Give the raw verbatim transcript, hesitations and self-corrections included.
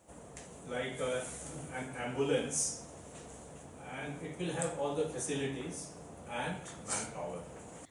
like uh, an ambulance, and it will have all the facilities and manpower.